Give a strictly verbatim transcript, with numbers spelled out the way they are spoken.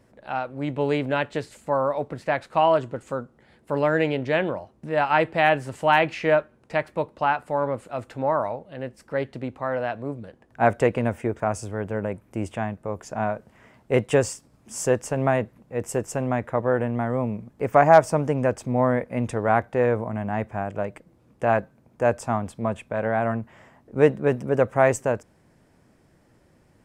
Uh, we believe not just for OpenStax College, but for, for learning in general. The iPad is the flagship textbook platform of, of tomorrow, and it's great to be part of that movement. I've taken a few classes where they're like these giant books. Uh, it just sits in my it sits in my cupboard in my room. If I have something that's more interactive on an iPad, like that, that sounds much better. I don't with with with a price that's